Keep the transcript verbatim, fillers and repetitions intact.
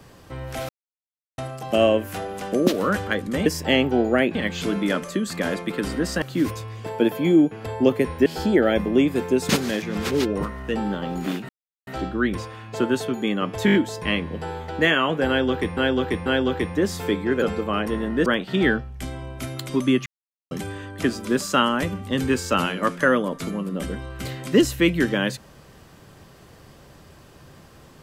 of, or I may this angle right actually be obtuse, guys, because this is cute. But if you look at this here, I believe that this would measure more than ninety degrees. So this would be an obtuse angle. Now, then I look at, I look at, I look at this figure that's divided, and this right here would be a trapezoid, because this side and this side are parallel to one another. This figure, guys,